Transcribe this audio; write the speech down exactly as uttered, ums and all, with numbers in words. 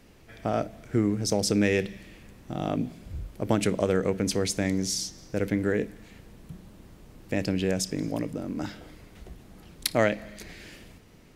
uh, who has also made um, a bunch of other open source things that have been great. Phantom J S being one of them. All right.